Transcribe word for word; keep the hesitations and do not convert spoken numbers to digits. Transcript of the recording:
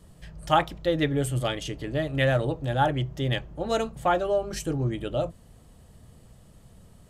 Takipte edebiliyorsunuz aynı şekilde neler olup neler bittiğini. Umarım faydalı olmuştur bu videoda.